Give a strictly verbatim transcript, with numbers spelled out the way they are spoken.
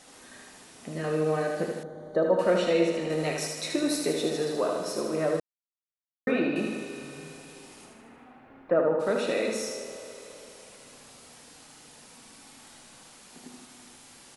And now we want to put double crochets in the next two stitches as well. So we have three double crochets.